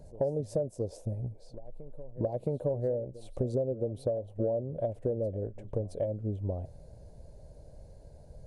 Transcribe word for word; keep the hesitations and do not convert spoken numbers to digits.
Only senseless things, lacking coherence, presented themselves one after another to Prince Andrew's mind.